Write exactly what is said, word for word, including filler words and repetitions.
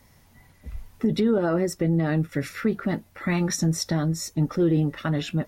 The duo has been known for frequent pranks and stunts, including punishment